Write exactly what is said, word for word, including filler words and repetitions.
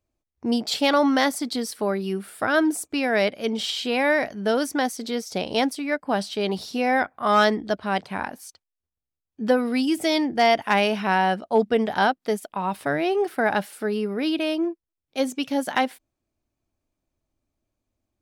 me channel messages for you from Spirit and share those messages to answer your question here on the podcast. The reason that I have opened up this offering for a free reading is because I've